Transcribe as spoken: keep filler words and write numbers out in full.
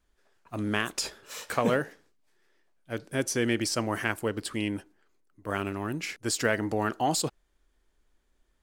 a matte color. I'd say maybe somewhere halfway between brown and orange. This Dragonborn also